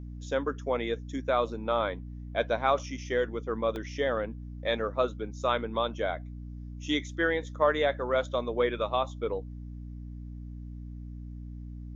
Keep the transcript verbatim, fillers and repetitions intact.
December twentieth, two thousand nine, at the house she shared with her mother Sharon and her husband Simon Monjack. She experienced cardiac arrest on the way to the hospital.